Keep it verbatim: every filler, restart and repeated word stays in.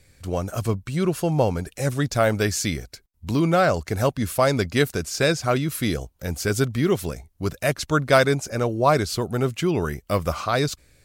one of a beautiful moment every time they see it. Blue Nile can help you find the gift that says how you feel and says it beautifully, with expert guidance and a wide assortment of jewelry of the highest